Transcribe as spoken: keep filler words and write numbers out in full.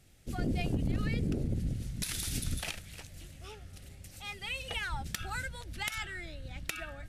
Fun thing to do is, and there you go, a portable battery. I can go wherever.